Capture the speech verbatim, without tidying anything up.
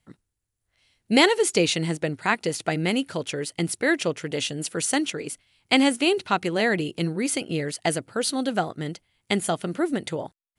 Manifestation has been practiced by many cultures and spiritual traditions for centuries and has gained popularity in recent years as a personal development and self-improvement tool.